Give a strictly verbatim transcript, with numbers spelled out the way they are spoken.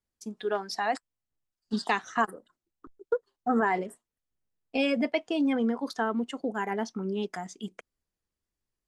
cinturón, ¿sabes? Encajado. Vale. Eh, de pequeña a mí me gustaba mucho jugar a las muñecas y